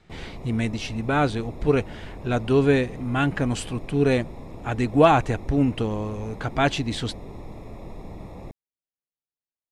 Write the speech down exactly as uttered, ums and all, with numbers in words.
i medici di base, oppure laddove mancano strutture adeguate, appunto, capaci di sostenere